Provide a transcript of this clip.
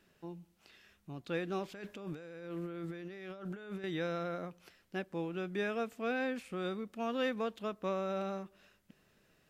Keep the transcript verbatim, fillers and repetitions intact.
Entrez dans cette auberge, venez à bleu veillard, d'un pot de bière fraîche, vous prendrez votre part.